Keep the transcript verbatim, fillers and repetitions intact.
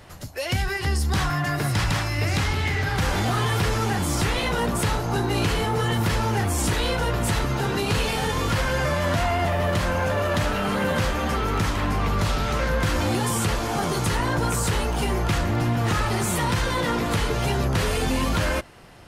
Baby, just wanna feel. Wanna feel that stream on top of me. Wanna feel that stream on top of me. You sip what the devil's drinking. How the sun I'm thinking, baby.